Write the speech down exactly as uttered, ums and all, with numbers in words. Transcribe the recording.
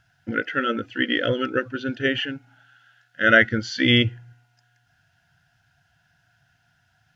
I'm going to turn on the three D element representation, and I can see